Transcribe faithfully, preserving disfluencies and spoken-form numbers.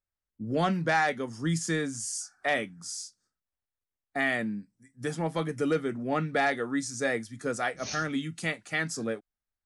one bag of Reese's eggs. And this motherfucker delivered one bag of Reese's eggs because I apparently you can't cancel it